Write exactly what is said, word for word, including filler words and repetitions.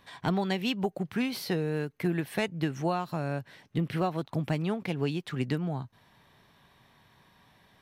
À mon avis, beaucoup plus euh, que le fait de voir, euh, de ne plus voir votre compagnon qu'elle voyait tous les deux mois.